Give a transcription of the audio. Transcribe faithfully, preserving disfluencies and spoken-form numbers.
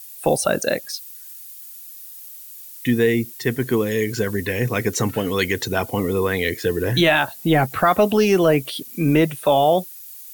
full-size eggs. Do they typically lay eggs every day? Like at some point will they get to that point where they're laying eggs every day? Yeah, yeah, probably like mid-fall.